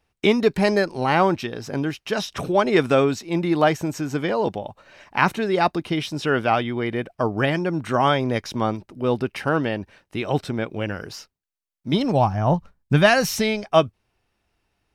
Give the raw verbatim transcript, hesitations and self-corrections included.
independent lounges, and there's just twenty of those indie licenses available. After the applications are evaluated, a random drawing next month will determine the ultimate winners. Meanwhile, Nevada's seeing a